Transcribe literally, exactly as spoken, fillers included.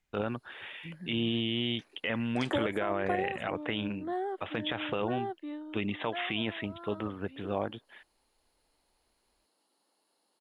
ano. E é muito legal. É, ela tem bastante ação do início ao fim, assim, de todos os episódios.